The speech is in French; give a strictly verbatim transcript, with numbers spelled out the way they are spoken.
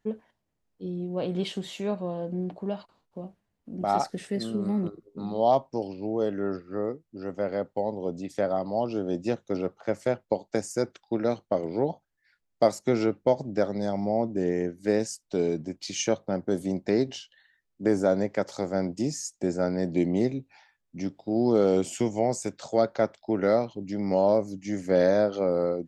Et, ouais, et les chaussures euh, de même couleur, quoi. Donc c'est ce Bah, que je fais hum, souvent. Donc, moi, pour jouer le jeu, je vais répondre différemment. Je vais dire que je préfère porter sept couleurs par jour parce que je porte dernièrement des vestes, euh, des t-shirts un peu vintage des années quatre-vingt-dix, des années deux mille. Du coup, euh, souvent, c'est trois, quatre couleurs, du mauve, du vert, euh,